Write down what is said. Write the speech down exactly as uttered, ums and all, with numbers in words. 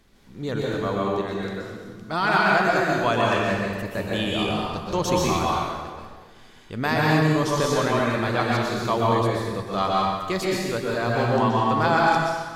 miellyttävä uutinen. Mä aina kuvailen tätä diaa, mutta tosi hyvä. Ja mä en ole semmoinen, että mä jaksasin kauheasti tota, keskittyä tähän hommaan, mutta mä